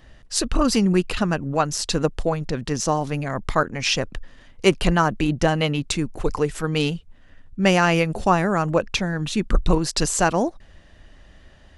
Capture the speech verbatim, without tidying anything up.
Supposing we come at once to the point of dissolving our partnership, it cannot be done any too quickly for me. May I inquire on what terms you propose to settle?"